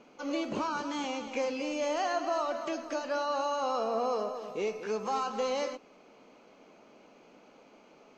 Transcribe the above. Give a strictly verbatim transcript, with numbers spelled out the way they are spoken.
निभाने के लिए वोट करो, एक वादे